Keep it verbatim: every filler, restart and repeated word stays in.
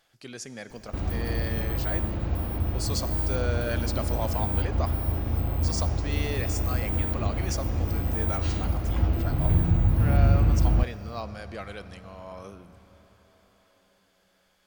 Skulle signere kontrakt i Skeid, og så satt, eller skal få forhandle litt da. Og så satt vi resten av gjengen på laget, vi satt på en måte ute i der som er kantina på Skeidbanen. Mens han var inne da med Bjarne Rønning og